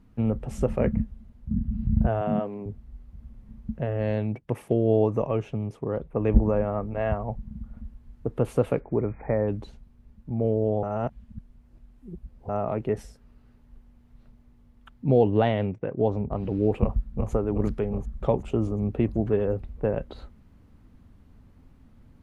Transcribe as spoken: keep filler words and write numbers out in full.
in the Pacific, um, and before the oceans were at the level they are now, the Pacific would have had more, uh, uh, I guess, more land that wasn't underwater. And so there would have been cultures and people there that